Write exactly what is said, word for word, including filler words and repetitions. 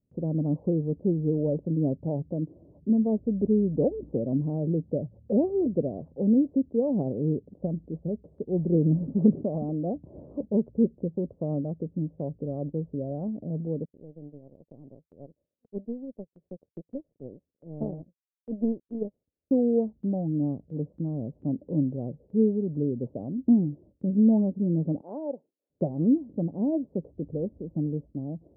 så där mellan sju och tio år för merparten. Men varför bryr de sig, de här lite äldre? Och nu sitter jag här i femtiosex och bryr mig fortfarande. Och tycker fortfarande att det finns saker att adressera. Eh, både för egen del och för andras del. Och du är faktiskt sextio plus nu. Eh, mm. Och det är så många lyssnare som undrar hur blir det sen? Mm. Det finns många kvinnor som är sen, som är sextio plus som lyssnar.